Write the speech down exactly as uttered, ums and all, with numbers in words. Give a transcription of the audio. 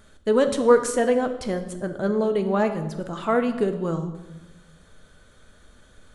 They went to work setting up tents and unloading wagons with a hearty good will.